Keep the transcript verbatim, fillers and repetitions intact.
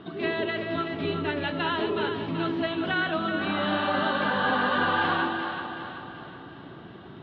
Mujeres nos quitan la calma, nos sembraron miedo.